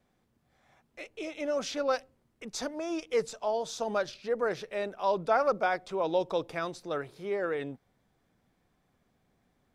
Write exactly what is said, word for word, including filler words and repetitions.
You know, Sheila, to me, it's all so much gibberish, and I'll dial it back to a local councillor here in